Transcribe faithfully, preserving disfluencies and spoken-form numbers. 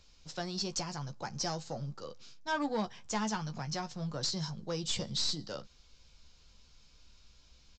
分一些家长的管教风格。那如果家长的管教风格是很威权式的，